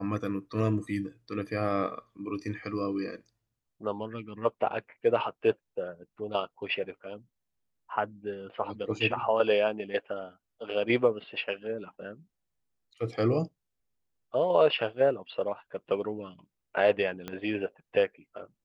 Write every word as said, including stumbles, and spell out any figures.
عامة التونة مفيدة، التونة فيها بروتين حلو أوي يعني. انا مره جربت عك كده، حطيت آه، تونه على الكشري، فاهم؟ حد صاحبي الكشري رشحها لي، يعني لقيتها غريبه بس شغاله، فاهم؟ كانت حلوة. اه شغاله بصراحه، كانت تجربه عادي يعني، لذيذه تتاكل، فاهم؟